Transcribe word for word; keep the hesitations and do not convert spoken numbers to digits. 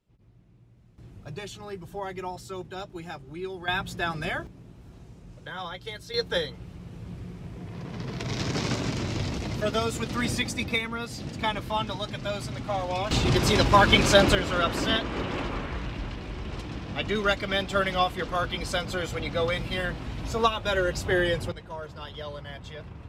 Additionally, before I get all soaped up, we have wheel wraps down there. But now I can't see a thing. For those with three sixty cameras, it's kind of fun to look at those in the car wash. You can see the parking sensors are upset. I do recommend turning off your parking sensors when you go in here. It's a lot better experience when the car is not yelling at you.